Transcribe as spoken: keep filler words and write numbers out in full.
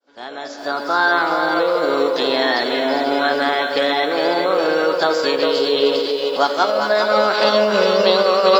فما استطاعوا من قيام وما كانوا منتصرين. وقوم نوح من